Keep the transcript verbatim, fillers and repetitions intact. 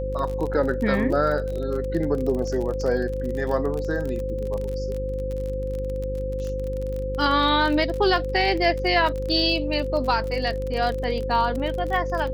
आपको क्या लगता है मैं किन बंदों में से हूँ, चाहे पीने वालों में से या नहीं पीने वालों में से? आ, मेरे को लगता है जैसे आपकी मेरे को बातें लगती है और तरीका, और मेरे को तो ऐसा लगता है